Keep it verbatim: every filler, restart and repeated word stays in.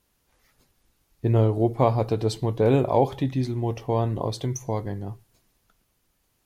In Europa hatte das Modell auch die Dieselmotoren aus dem Vorgänger.